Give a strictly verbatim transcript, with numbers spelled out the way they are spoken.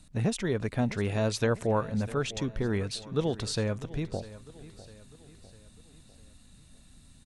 The history of the country has, therefore, in the first two periods, little to say of the people.